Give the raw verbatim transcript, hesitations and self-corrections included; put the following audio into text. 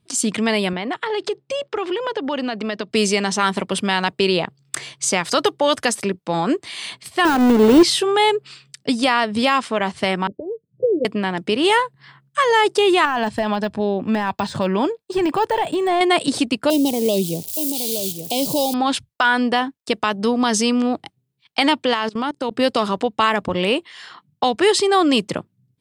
συγκεκριμένα για μένα, αλλά και τι προβλήματα μπορεί να αντιμετωπίζει ένας άνθρωπος με αναπηρία. Σε αυτό το podcast λοιπόν θα μιλήσουμε για διάφορα θέματα για την αναπηρία, αλλά και για άλλα θέματα που με απασχολούν. Γενικότερα είναι ένα ηχητικό ημερολόγιο. ημερολόγιο. Έχω όμως πάντα και παντού μαζί μου ένα πλάσμα το οποίο το αγαπώ πάρα πολύ, ο οποίος είναι ο Νίτρο.